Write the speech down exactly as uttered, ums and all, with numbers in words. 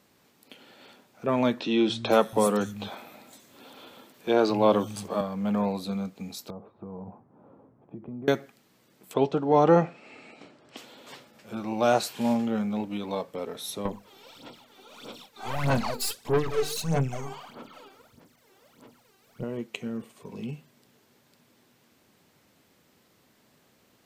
I don't like to use tap water. It, it has a lot of uh, minerals in it and stuff, so if you can get filtered water, it'll last longer and it'll be a lot better. So alright, let's pour this in now very carefully.